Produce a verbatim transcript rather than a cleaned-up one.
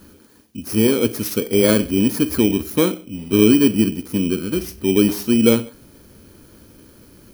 C açısı eğer geniş açı olursa böyle bir biçimde deriz. Dolayısıyla